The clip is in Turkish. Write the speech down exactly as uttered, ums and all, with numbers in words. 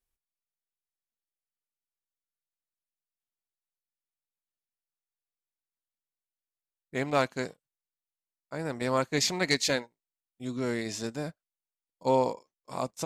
Benim de arka, aynen benim arkadaşım da geçen Yu-Gi-Oh'yu izledi. O hatta